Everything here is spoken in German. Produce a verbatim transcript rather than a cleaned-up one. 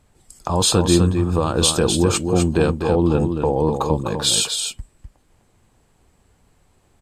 Außerdem war es der Ursprung der Pole and Ball Comics.